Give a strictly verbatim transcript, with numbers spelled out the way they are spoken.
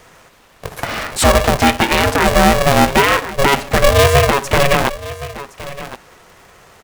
So we can take the anti-word, and that, that's pretty easy. That's gonna go.